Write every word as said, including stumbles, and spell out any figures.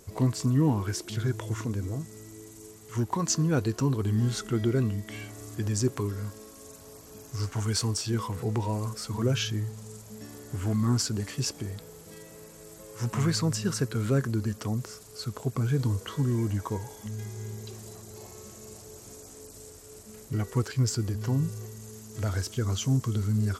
En continuant à respirer profondément, vous continuez à détendre les muscles de la nuque et des épaules. Vous pouvez sentir vos bras se relâcher, vos mains se décrisper. Vous pouvez sentir cette vague de détente se propager dans tout le haut du corps. La poitrine se détend, la respiration peut devenir